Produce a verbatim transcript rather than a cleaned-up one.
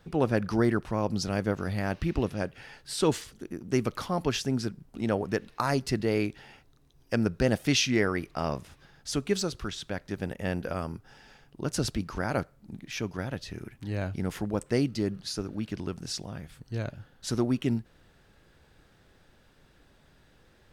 People have had greater problems than I've ever had. People have had so they've accomplished things that you know that I today am the beneficiary of. So it gives us perspective and and um, lets us be grati- show gratitude. Yeah, you know, for what they did, so that we could live this life. Yeah, so that we can